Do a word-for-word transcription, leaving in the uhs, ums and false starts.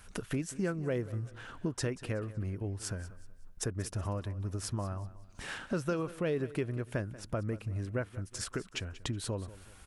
that feeds the young ravens will take care of me also," said Mister Harding with a smile, as though afraid of giving offence by making his reference to Scripture too solemn.